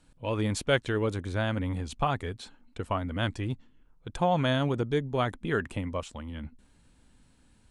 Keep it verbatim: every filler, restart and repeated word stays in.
While the inspector was examining his pockets to find them empty, a tall man with a big black beard came bustling in.